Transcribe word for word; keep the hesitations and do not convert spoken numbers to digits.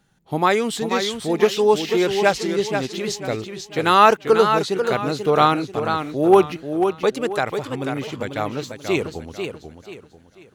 ہمایوں سٕنٛدِس فوجس اوس شیر شاہ سٕنٛدِس نیٚچوِس تل چنار قٕلہٕ حٲصِل کرنس دوران پنُن فوج پٔتمہِ طرفہٕ حملہٕ نِش بچاونس ژیر گوٚمُت۔